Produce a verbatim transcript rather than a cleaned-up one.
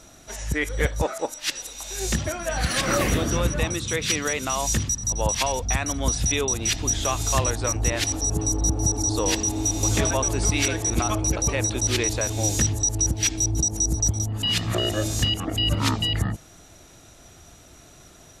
We'll do a demonstration right now about how animals feel when you put shock collars on them. So what you're about to see, do not attempt to do this at home.